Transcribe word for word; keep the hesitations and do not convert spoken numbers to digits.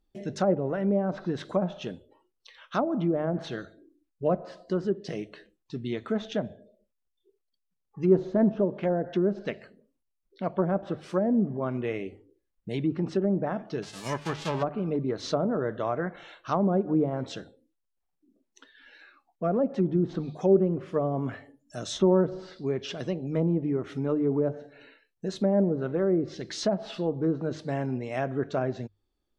the title, let me ask this question. How would you answer, what does it take to be a Christian? The essential characteristic. Now, perhaps a friend one day, maybe considering baptism, or if we're so lucky, maybe a son or a daughter. How might we answer? Well, I'd like to do some quoting from a source which I think many of you are familiar with. This man was a very successful businessman in the advertising